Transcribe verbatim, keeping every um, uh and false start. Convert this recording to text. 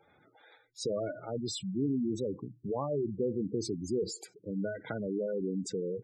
So I, I just really was like, why doesn't this exist? And that kind of led into